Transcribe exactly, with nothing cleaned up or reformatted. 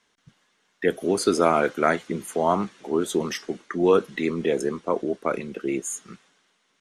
Der große Saal gleicht in Form, Größe und Struktur dem der Semperoper in Dresden.